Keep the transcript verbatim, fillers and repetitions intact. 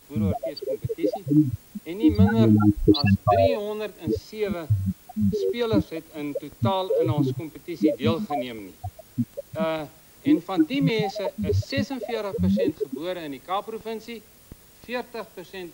boereoorkeeskompetisie en nie minder as driehonderd en sewe spelers het in totaal in ons kompetisie deelgeneem nie. Uh, en van die mense is ses en veertig persent gebore in die Kaapprovinsie, veertig persent